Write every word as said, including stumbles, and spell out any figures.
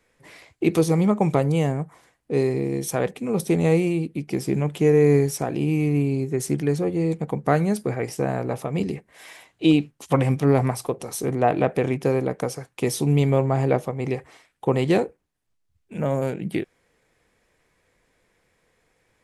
Y pues la misma compañía, ¿no? Eh, saber que no los tiene ahí y que si uno quiere salir y decirles, oye, ¿me acompañas? Pues ahí está la familia. Y, por ejemplo, las mascotas, eh, la, la perrita de la casa, que es un miembro más de la familia. Con ella, no, yo-